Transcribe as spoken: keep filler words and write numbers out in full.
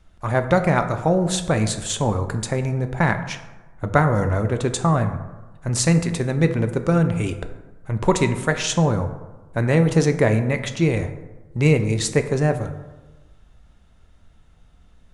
I have dug out the whole space of soil containing the patch, a barrow load at a time, and sent it to the middle of the burn heap, and put in fresh soil, and there it is again next year, nearly as thick as ever.